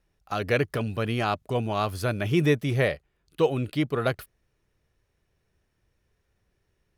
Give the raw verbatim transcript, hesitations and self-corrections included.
اگر کمپنی آپ کو معاوضہ نہیں دیتی ہے تو ان کی پروڈکٹ